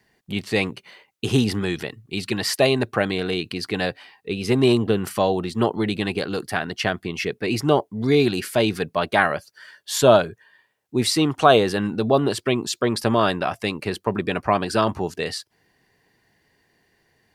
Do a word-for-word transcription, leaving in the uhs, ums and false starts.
you'd think he's moving. He's going to stay in the Premier League. He's going to, he's in the England fold. He's not really going to get looked at in the Championship, but he's not really favoured by Gareth. So we've seen players, and the one that spring, springs to mind that I think has probably been a prime example of this